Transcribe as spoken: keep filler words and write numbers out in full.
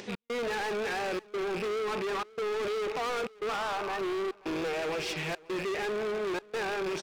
أن آمنوا وبرسوله قالوا آمنا واشهد بأننا مسلمون